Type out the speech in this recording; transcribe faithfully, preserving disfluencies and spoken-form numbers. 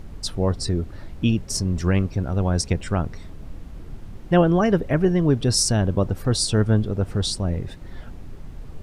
for to eat and drink and otherwise get drunk. Now, in light of everything we've just said about the first servant or the first slave,